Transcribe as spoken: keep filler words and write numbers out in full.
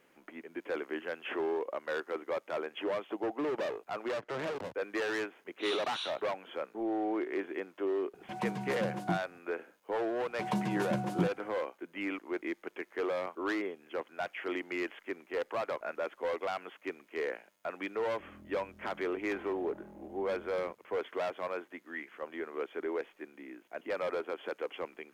compete in the television show America's Got Talent. She wants to go global, and we have to help her. Then there is Michaela Baca Brownson, who is into skincare, and her own experience led her to deal with a particular range of naturally made skincare products, and that's called Glam Skincare. And we know of young Cavill Hazelwood, who has a first-class honors degree from the University of West Indies, and he and others have set up something